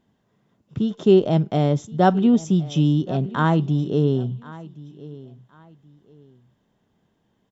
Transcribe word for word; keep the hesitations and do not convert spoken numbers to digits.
P K M S W C G and I D A